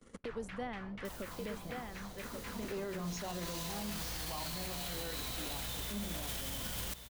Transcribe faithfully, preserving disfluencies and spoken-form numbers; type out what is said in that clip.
It was then that Hook bit him. Then that Hook bit him. Aired on Saturday night while Miller aired the afternoon.